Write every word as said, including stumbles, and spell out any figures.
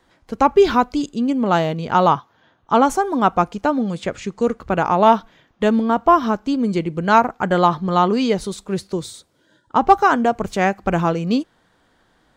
tetapi hati ingin melayani Allah. Alasan mengapa kita mengucap syukur kepada Allah dan mengapa hati menjadi benar adalah melalui Yesus Kristus. Apakah Anda percaya kepada hal ini?